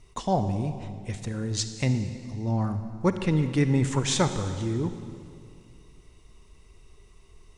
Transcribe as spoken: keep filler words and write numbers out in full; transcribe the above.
Call me if there is any alarm. What can you give me for supper, you?